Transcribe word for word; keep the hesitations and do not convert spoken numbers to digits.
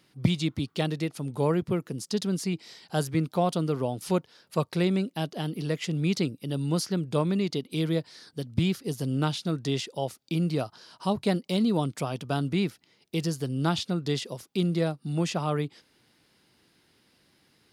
B J P candidate from Gauripur constituency has been caught on the wrong foot for claiming at an election meeting in a Muslim-dominated area that beef is the national dish of India. How can anyone try to ban beef? It is the national dish of India, Mushahari.